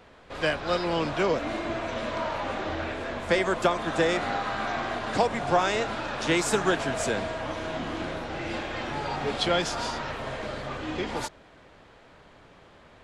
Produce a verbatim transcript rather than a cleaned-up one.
that, let alone do it. Favorite dunker, Dave? Kobe Bryant, Jason Richardson. Good choices. People